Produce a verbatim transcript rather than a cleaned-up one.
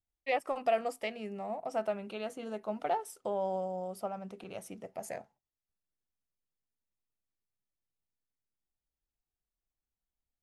Querías comprar unos tenis, ¿no? O sea, ¿también querías ir de compras o solamente querías ir de paseo?